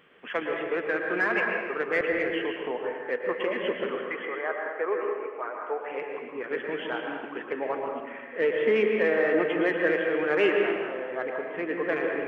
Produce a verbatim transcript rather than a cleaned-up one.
consiglio di sicurezza nazionale dovrebbe essere sotto eh, processo per lo stesso reato di terrorismo, in quanto è quindi responsabile di queste morti. Eh, se eh, non ci dovesse essere una resa, eh, la ricostruzione del governo